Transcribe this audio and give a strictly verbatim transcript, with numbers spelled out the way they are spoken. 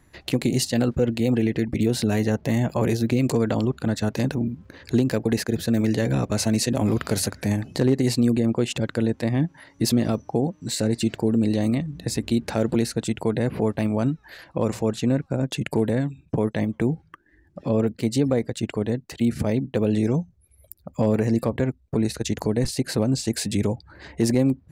क्योंकि इस चैनल पर गेम रिलेटेड वीडियोस लाए जाते हैं और इस गेम को अगर डाउनलोड करना चाहते हैं तो लिंक आपको डिस्क्रिप्शन में मिल जाएगा, आप आसानी से डाउनलोड कर सकते हैं। चलिए तो इस न्यू गेम को स्टार्ट कर लेते हैं। इसमें आपको सारे चीट कोड मिल जाएंगे, जैसे कि थार पुलिस का चीट कोड है फोर टाइम वन और फॉर्च्यूनर का चीट कोड है फोर टाइम टू और के जी एफ बाइक का चीट कोड है थ्री फाइव डबल ज़ीरो और हेलीकॉप्टर पुलिस का चीट कोड है सिक्स वन सिक्स ज़ीरो। इस गेम